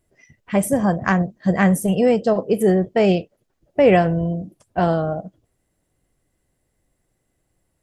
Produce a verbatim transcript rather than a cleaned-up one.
还是很安很安心，因为就一直被被人呃